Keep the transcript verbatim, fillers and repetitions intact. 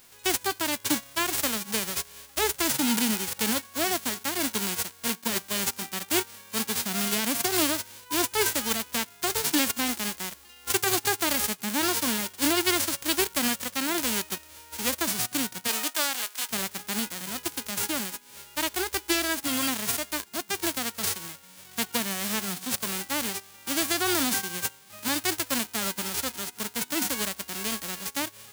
Esto para chuparse los dedos. Este es un brindis que no puede faltar en tu mesa, el cual puedes compartir con tus familiares y amigos, y estoy segura que a todos les va a encantar. Si te gustó esta receta, danos un like y no olvides suscribirte a nuestro canal de YouTube. Si ya estás suscrito, te invito a darle clic a la campanita de notificaciones para que no te pierdas ninguna receta o técnica de cocina. Recuerda dejarnos tus comentarios y desde dónde nos sigues. Mantente conectado con nosotros porque estoy segura que también te va a gustar